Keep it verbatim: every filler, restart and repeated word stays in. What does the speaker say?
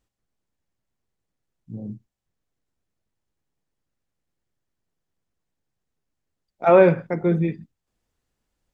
Ouais. Ah ouais, à cause du...